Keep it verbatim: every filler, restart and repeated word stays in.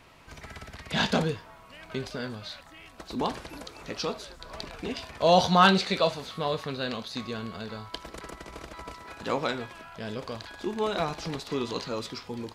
Ja, Double. Wenigstens irgendwas. Super. Headshots. Nicht? Och man, ich krieg auf aufs Maul von seinen Obsidian, Alter. Hat er auch eine? Ja, locker. Super, er hat schon das Todesurteil ausgesprochen bekommen.